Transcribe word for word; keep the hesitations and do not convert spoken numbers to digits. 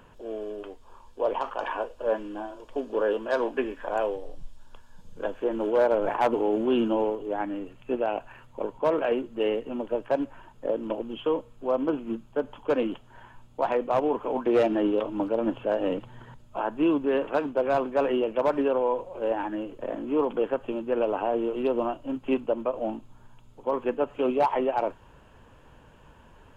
والحق أن كبر يميل وبيجي كراو لكن وير هذا وينه يعني كذا والكل أي ده إما كان مقدسه ومسجد تتكني واحد بابور كأوديان أيه مقرن السائل هذه وده رج دجال قال إيه قبل يرو يعني يوروب يختم مدلة لها يجدنا أنتي دم بقون وكل كده كيو يحيى عرق